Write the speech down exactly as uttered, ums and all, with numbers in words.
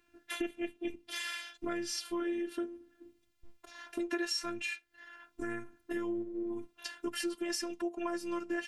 Mas foi, foi, foi interessante, né? Eu, eu preciso conhecer um pouco mais o Nordeste.